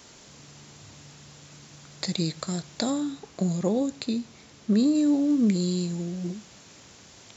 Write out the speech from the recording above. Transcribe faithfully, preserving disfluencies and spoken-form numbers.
три кота уроки миу миу